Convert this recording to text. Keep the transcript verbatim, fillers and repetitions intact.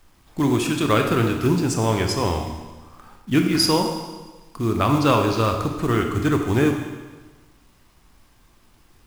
그리고 실제 라이터를 이제 던진 상황에서 여기서 그 남자 여자 커플을 그대로 보내